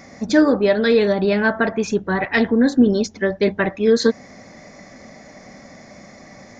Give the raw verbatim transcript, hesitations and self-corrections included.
dicho gobierno llegarían a participar algunos ministros del Partido Socialista.